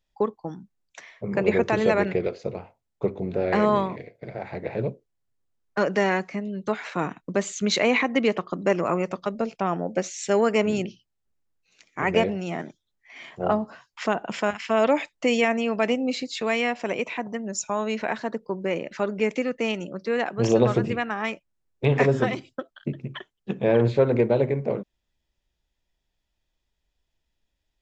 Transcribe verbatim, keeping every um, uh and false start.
كركم. أنا كان ما بيحط عليه جربتوش قبل لبن. كده بصراحة، الكركم ده اه. يعني حاجة حلوة. آه، ده كان تحفة، بس مش أي حد بيتقبله أو يتقبل طعمه، بس هو مم. جميل. اوكي. عجبني يعني. اه. اه. ف... ف... فرحت يعني، وبعدين مشيت شوية فلقيت حد من أصحابي فأخد الكوباية، فرجعت له تاني قلت له لا بص الغلاسة المرة دي بقى دي، أنا عاي... ايه الغلاسة دي؟ يعني مش فاهم، أنا جايبها لك انت ولا